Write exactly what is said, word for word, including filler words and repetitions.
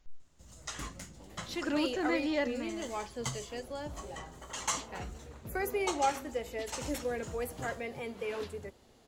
Should we, are we, are we need to wash those dishes, Liv? Yeah. Okay. First we need to wash the dishes because we're in a boys' apartment and they don't do dishes.